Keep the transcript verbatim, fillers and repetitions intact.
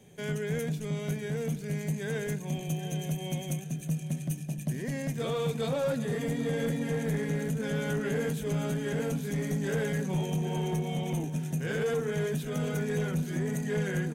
Perish,